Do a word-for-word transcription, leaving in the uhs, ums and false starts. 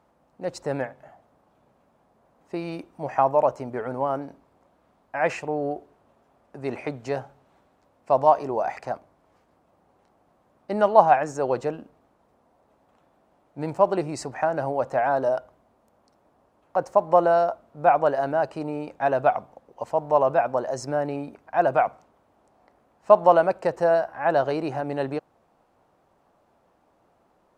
نجتمع في محاضرة بعنوان عشر ذي الحجة فضائل وأحكام. إن الله عز وجل من فضله سبحانه وتعالى قد فضل بعض الأماكن على بعض، وفضل بعض الأزمان على بعض، فضل مكة على غيرها من البقاع